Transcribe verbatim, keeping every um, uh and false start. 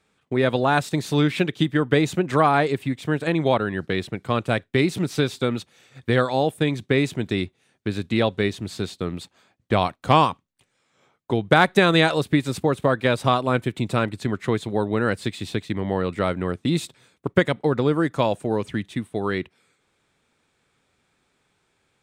We have a lasting solution to keep your basement dry. If you experience any water in your basement, contact Basement Systems. They are all things basement-y. Visit d l basement systems dot com. Go back down the Atlas Pizza Sports Bar Guest Hotline, fifteen-time Consumer Choice Award winner at sixty sixty Memorial Drive Northeast. For pickup or delivery, call four oh three, two four eight,